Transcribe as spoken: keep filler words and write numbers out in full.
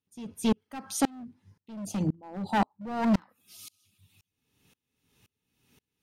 節節急升，變成冇殼蝸牛